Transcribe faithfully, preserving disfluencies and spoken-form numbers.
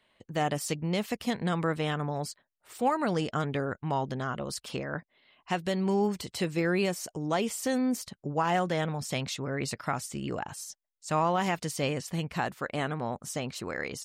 that a significant number of animals formerly under Maldonado's care have been moved to various licensed wild animal sanctuaries across the U S. So all I have to say is thank God for animal sanctuaries.